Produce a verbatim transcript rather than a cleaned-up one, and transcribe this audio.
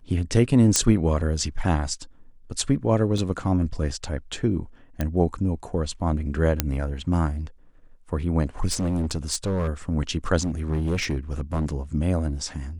He had taken in Sweetwater as he passed, but Sweetwater was of a commonplace type too, and woke no corresponding dread in the other's mind, for he went whistling into the store, from which he presently reissued with a bundle of mail in his hand.